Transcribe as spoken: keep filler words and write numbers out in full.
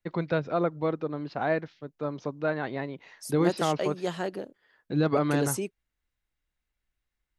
كنت هسألك برضه، انا مش عارف انت مصدقني يعني. ده وش على سمعتش الفاضي. اي حاجه؟ لا بأمانة. كلاسيك.